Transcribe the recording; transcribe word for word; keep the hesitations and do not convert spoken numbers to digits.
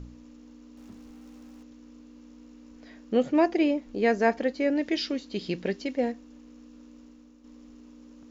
Ну смотри, я завтра тебе напишу стихи про тебя.